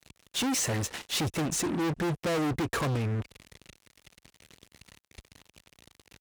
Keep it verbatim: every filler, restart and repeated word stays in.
She says she thinks it will be very becoming.